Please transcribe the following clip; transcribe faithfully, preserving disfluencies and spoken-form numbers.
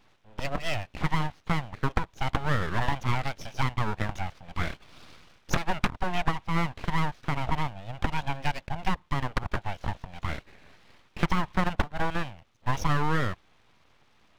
因为他的父母都不在部位，然后才会即将到跟着部队。최근 폭동에 발생한 카자흐스탄에서는 인터넷 연결이 끊겼다는 보도가 있었습니다. 카자흐스탄 북으로는 러시아 후